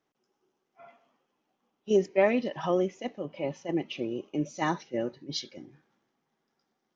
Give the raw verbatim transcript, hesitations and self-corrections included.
He is buried at Holy Sepulchre Cemetery in Southfield, Michigan.